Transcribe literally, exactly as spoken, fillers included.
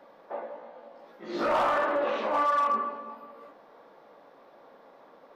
Israel Dushman